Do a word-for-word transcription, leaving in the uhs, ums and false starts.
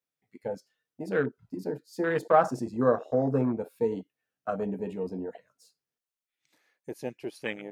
because these are these are serious processes. You are holding the fate of individuals in your hands. It's interesting. You